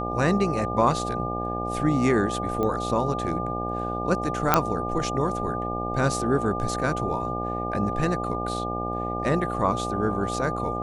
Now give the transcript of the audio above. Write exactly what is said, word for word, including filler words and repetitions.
Landing at Boston, three years before Solitude, let the traveler push northward, past the river Piscataqua and the Penacooks, and across the river Saco.